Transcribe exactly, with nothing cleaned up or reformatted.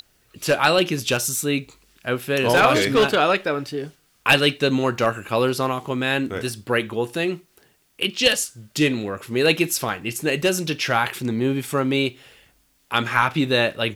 to I like his Justice League outfit. Oh, that okay. was cool too. I like that one too. I like the more darker colors on Aquaman. Right. This bright gold thing, it just didn't work for me. Like, it's fine. It's it doesn't detract from the movie for me. I'm happy that like